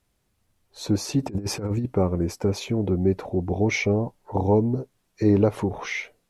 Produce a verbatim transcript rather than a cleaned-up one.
Ce site est desservi par les stations de métro Brochain, Rome et Lafourche.